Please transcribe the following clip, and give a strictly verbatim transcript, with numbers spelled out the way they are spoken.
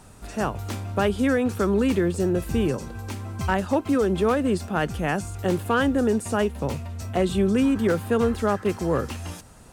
health by hearing from leaders in the field. I hope you enjoy these podcasts and find them insightful as you lead your philanthropic work.